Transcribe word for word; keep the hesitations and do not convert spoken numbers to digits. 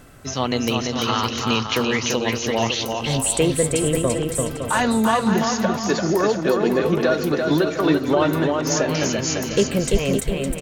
is on in these parts near Jerusalem's Wash and Stephen Tebow. I love this stuff, this world building that he does with literally one sentence. It contains